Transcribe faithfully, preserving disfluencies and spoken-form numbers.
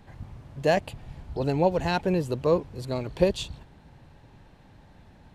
deck, well then what would happen is the boat is going to pitch